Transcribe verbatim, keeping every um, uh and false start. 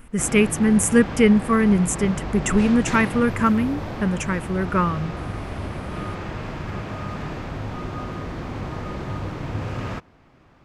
The statesman slipped in for an instant between the trifler coming and the trifler gone.